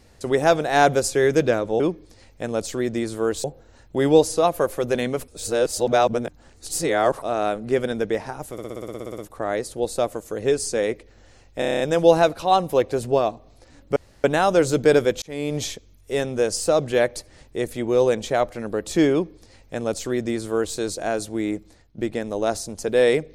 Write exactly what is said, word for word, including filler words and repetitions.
So we have an adversary, the devil, and let's read these verses. We will suffer for the name of uh, given in the behalf of Christ. We'll suffer for His sake, and then we'll have conflict as well. But, but now there's a bit of a change in the subject, if you will, in chapter number two. And let's read these verses as we begin the lesson today.